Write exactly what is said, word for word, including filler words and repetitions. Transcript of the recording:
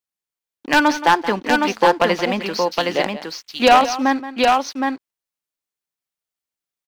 Nonostante un pubblico palesemente ostile, gli Horsemen, gli Horsemen